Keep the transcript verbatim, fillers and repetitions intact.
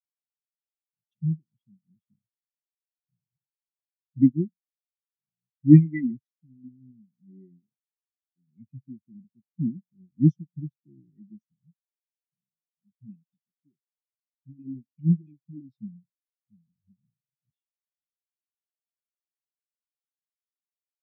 그리고 우리에게 역사하는 에베소서에서 특히 예수 그리스도에 대해서 나타났고, 그다음에 굉장히 살리시는